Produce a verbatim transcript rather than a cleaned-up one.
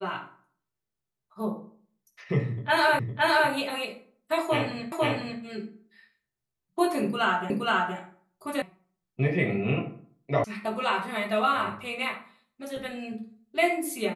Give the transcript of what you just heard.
ล่ะโหเออเออเอางี้เอางี้ถ้าคุณคุณพูดถึงกุหลาบเนี่ยกุหลาบเนี่ยคุณจะนึกถึงดอกดอกกุหลาบใช่ไหมแต่ว่าเพลงเนี้ยมันจะเป็นเล่นเสียง